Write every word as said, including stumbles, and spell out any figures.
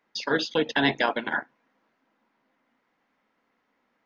First Lieutenant Governor.